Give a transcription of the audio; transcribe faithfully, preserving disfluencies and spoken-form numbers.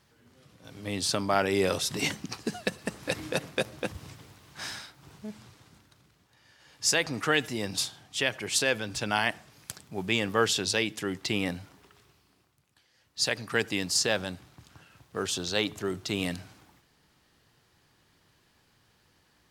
That means somebody else did. Second Corinthians chapter seven tonight will be in verses eight through ten. Second Corinthians seven, verses eight through ten.